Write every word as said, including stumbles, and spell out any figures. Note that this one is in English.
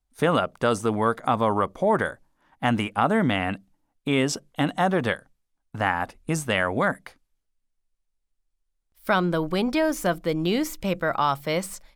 Philip does the work of a reporter, and the other man is an editor. That is their work. From the windows of the newspaper office,